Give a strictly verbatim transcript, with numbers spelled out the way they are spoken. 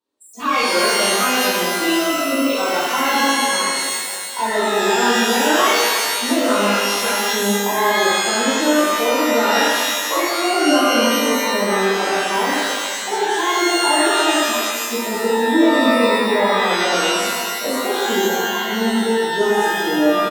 Tiger and I am the king. We are the heart of the house. All of you around now, we are not scratching all the furniture or the rugs or tearing up the nook corners of the house or chopping all the carrots because they really, really grow on our nose, especially when Josephine